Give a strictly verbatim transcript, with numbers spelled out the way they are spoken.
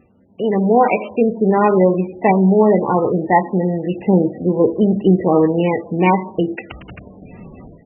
In a more extreme scenario, we spend more than our investment returns. We will eat into our nest egg.